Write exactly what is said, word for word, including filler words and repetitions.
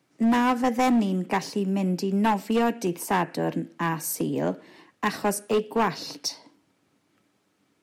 Na fydden ni'n gallu mynd i nofio dydd Sadwrn a Sul achos ei gwallt.